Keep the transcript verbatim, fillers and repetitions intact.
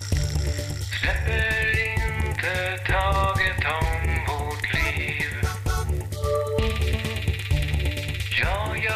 Släpper inte taget om vårt liv. Ja, ja.